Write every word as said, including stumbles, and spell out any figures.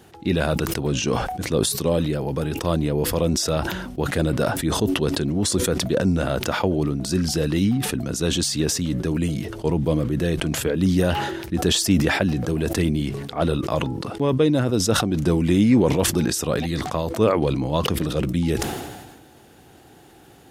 إلى هذا التوجه مثل أستراليا وبريطانيا وفرنسا وكندا، في خطوة وصفت بأنها تحول زلزالي في المزاج السياسي الدولي، وربما بداية فعلية لتجسيد حل الدولتين على الأرض. وبين هذا الزخم الدولي والرفض الإسرائيلي القاطع والمواقف الغربية